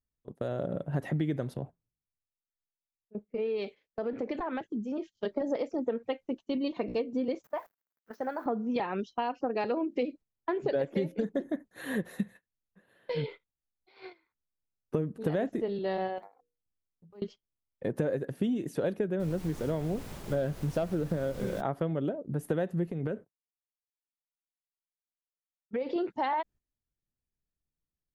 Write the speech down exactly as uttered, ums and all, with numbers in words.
فهتحبيه جدا بصراحه. اوكي، طب انت كده عمال تديني في كذا اسم، انت محتاج تكتب لي الحاجات دي لستة، عشان انا هضيع مش هعرف ارجع لهم تاني. هنسى ده اكيد. الاسامي. طيب لا بس تابعتي؟ ال قولي. تا- في سؤال كده دايما الناس بيسالوه عموما، ما- مش عارف مم. إذا عارفاهم ولا لا، بس تابعت بريكنج باد؟ بريكنج باد